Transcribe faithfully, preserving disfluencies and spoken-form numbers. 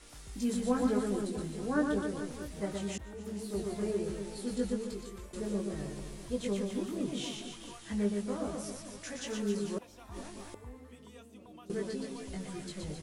It is wonderful, wonderful that you should be so brave, so devoted to fellow man. Yet you're foolish, and at first treachery is liberty and return.